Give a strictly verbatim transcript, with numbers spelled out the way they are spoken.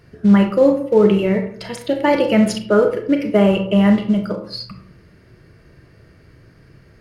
Michael Fortier testified against both McVeigh and Nichols.